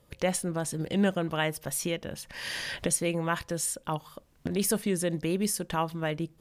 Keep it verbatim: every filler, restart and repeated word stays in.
dessen, was im Inneren bereits passiert ist. Deswegen macht es auch nicht so viel Sinn, Babys zu taufen, weil die